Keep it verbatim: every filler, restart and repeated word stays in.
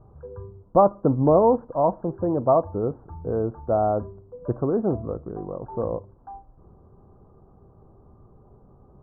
But the most awesome thing about this is that the collisions work really well. So